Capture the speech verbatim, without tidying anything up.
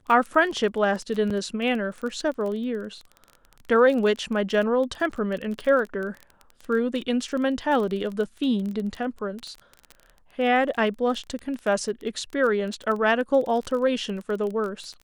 Our friendship lasted in this manner for several years, during which my general temperament and character, through the instrumentality of the fiend intemperance, had, I blush to confess it, experienced a radical alteration for the worse.